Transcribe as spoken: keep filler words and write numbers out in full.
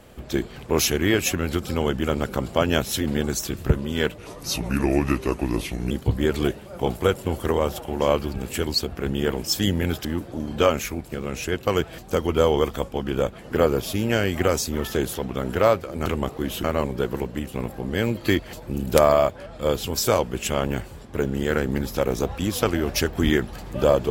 Loše riječi, međutim ovo je bila na kampanja, svi ministri, premijer su bili ovdje, tako da smo mi pobjedili kompletnu hrvatsku vladu na čelu sa premijerom, svi ministri u dan šutnje dan šetali, tako da je ovo velika pobjeda grada Sinja i grad Sinj ostaje slobodan grad, a naravno koji su, naravno da je vrlo bitno napomenuti da a, smo sva obećanja premijera i ministara zapisali i očekujem da do